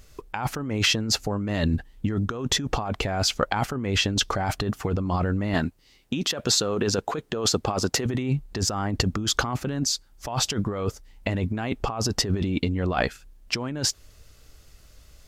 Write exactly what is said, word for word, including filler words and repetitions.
Affirmations for Men, your go-to podcast for affirmations crafted for the modern man. Each episode is a quick dose of positivity designed to boost confidence, foster growth, and ignite positivity in your life. Join us.